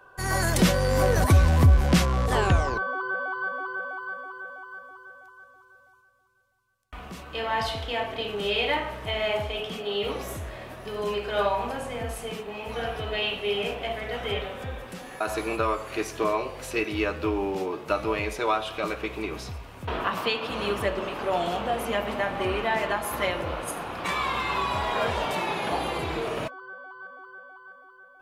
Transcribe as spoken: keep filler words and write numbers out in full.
Eu acho que a primeira é fake news do micro-ondas e a segunda do H I V é verdadeira. A segunda questão, que seria do, da doença, eu acho que ela é fake news. A fake news é do micro-ondas e a verdadeira é das células.